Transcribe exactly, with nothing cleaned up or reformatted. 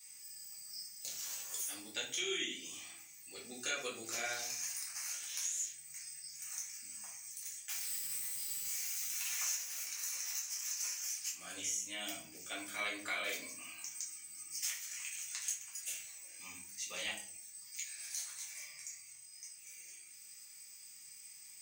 Rambutan cuy, buat buka, buat buka. Manisnya bukan kaleng-kaleng. Hmm, masih banyak.